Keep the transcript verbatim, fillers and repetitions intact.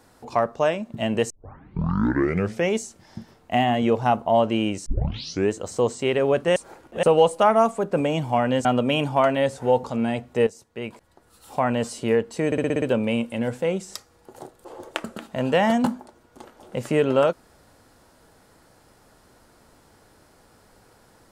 CarPlay and this interface, and you'll have all these associated with it. So we'll start off with the main harness. On the main harness, we'll connect this big harness here to the main interface. And then, if you look,